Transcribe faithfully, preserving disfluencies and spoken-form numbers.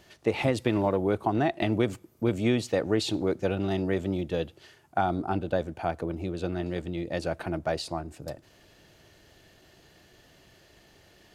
there has been a lot of work on that, and we've we've used that recent work that Inland Revenue did um, under David Parker when he was Inland Revenue as our kind of baseline for that.